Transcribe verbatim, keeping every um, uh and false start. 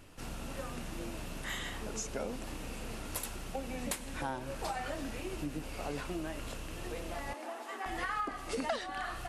Let's go. Ha? Hindi ko alam na eh.